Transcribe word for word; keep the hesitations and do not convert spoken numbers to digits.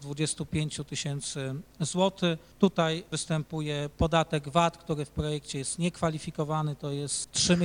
dwudziestu pięciu tysięcy złotych. Tutaj występuje podatek V A T, który w projekcie jest niekwalifikowany, to jest trzy